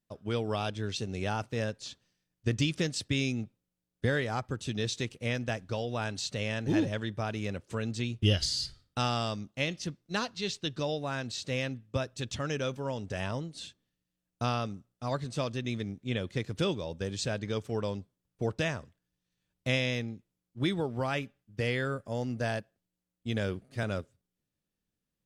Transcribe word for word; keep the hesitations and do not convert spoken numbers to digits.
Will Rogers in the offense. The defense being very opportunistic, and that goal line stand Ooh. had everybody in a frenzy. Yes. Um, and to not just the goal line stand, but to turn it over on downs. Um, Arkansas didn't even, you know, kick a field goal. They decided to go for it on fourth down. And we were right there on that, you know, kind of